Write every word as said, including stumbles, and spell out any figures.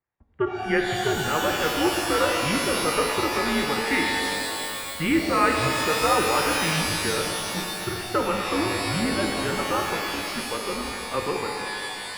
तत्यधिकनवशतोत्तर एकसहस्रतमे वर्षे देसाई तथा वाजपेयी च उत्कृष्टवन्तौ वीरजनतापक्षस्य पतनम् अभवत्।